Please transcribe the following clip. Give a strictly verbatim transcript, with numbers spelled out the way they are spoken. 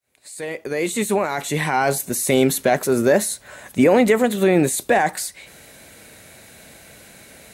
Say, the H D C one actually has the same specs as this. The only difference between the specs